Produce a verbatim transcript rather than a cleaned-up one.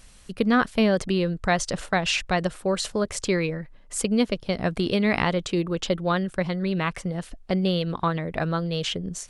he could not fail to be impressed afresh by the forceful exterior, significant of the inner attitude which had won for Henry Maxineff a name honored among nations.